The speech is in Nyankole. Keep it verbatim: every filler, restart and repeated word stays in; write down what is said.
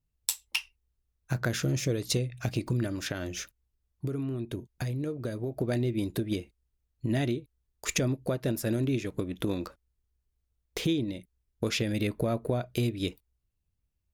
Akashoshorekye ak'ikumi na mushanju. Buri muntu aine obugabe bw'okuba n'ebintu bye nari kuhikyamu kukwatanisa n'ondiijo kubitunga. Tihaine oshemereire kwakwa ebye.